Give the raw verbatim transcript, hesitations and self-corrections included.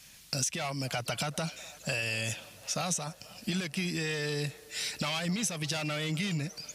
Nasikia wamekatakata. Eh, sasa ile ki, eh, na wahimiza vijana wengine